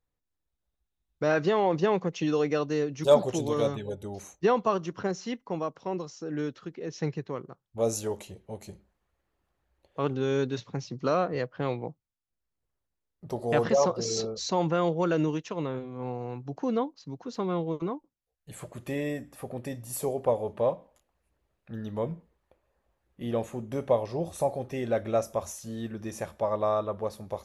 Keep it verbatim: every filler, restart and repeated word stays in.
Bah, viens, on, viens, on continue de regarder. Du Viens, on coup, continue de pour, euh, regarder, ouais, de ouf. viens, on part du principe qu'on va prendre ce- le truc cinq étoiles, là. Vas-y, ok, ok. On part de, de ce principe-là, et après, on va. Donc on Et après, cent regarde, euh, cent vingt euros la nourriture, on a on- beaucoup, non? C'est beaucoup, cent vingt euros, non? il faut coûter, il faut compter dix euros par repas, minimum. Et il en faut deux par jour, sans compter la glace par-ci, le dessert par-là, la boisson par-ci.